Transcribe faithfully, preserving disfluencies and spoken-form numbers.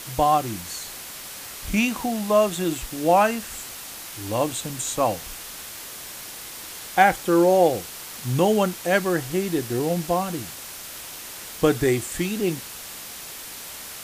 bodies. He who loves his wife loves himself. After all, no one ever hated their own body, but they feed and